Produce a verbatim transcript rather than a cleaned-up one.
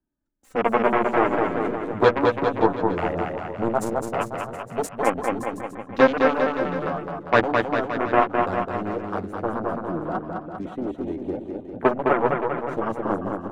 വിഷയത്തിലേക്ക്